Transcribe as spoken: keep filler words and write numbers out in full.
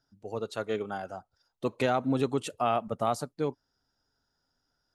बहुत अच्छा केक बनाया था। तो क्या आप मुझे कुछ आ, बता सकते हो?